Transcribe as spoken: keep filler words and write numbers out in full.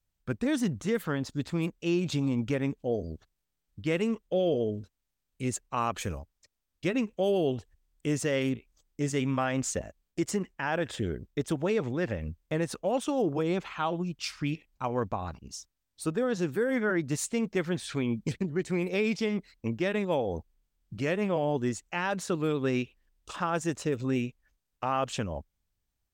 But there's a difference between aging and getting old. Getting old is optional. Getting old is a is a mindset. It's an attitude. It's a way of living. And it's also a way of how we treat our bodies. So there is a very, very distinct difference between, between aging and getting old. Getting old is absolutely, positively optional.